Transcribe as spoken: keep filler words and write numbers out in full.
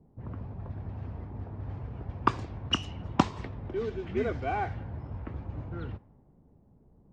Dude, just get it back.